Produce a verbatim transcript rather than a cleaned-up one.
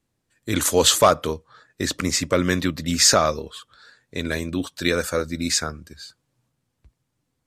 El fosfato es principalmente utilizados en la industria de fertilizantes.